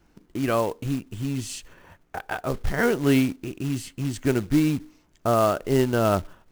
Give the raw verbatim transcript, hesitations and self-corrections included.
you know, he he's uh, apparently he's he's going to be uh, in uh,